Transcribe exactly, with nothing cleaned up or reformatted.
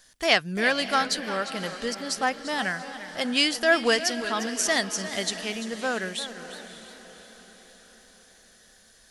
They have merely gone to work in a business-like manner and used their wits and common sense in educating the voters.